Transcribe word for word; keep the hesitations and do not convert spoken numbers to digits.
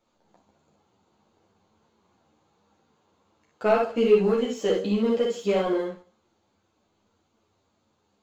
Как переводится имя Татьяна?